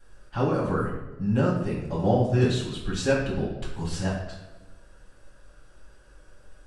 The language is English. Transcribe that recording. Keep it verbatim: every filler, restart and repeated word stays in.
However, nothing of all this was perceptible to Cosette.